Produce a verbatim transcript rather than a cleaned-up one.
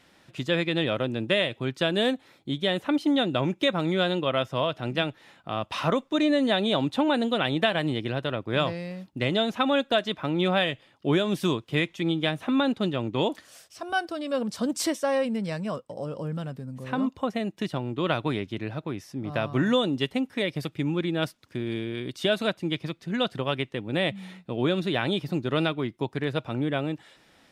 기자회견을 열었는데 골자는 이게 한 삼십 년 넘게 방류하는 거라서 당장 바로 뿌리는 양이 엄청 많은 건 아니다라는 얘기를 하더라고요. 네. 내년 삼월까지 방류할 오염수 계획 중인 게 한 삼만 톤 정도. 삼만 톤이면 그럼 전체 쌓여있는 양이 어, 어, 얼마나 되는 거예요? 삼 퍼센트 정도라고 얘기를 하고 있습니다. 아. 물론 이제 탱크에 계속 빗물이나 그 지하수 같은 게 계속 흘러 들어가기 때문에 음. 오염수 양이 계속 늘어나고 있고 그래서 방류량은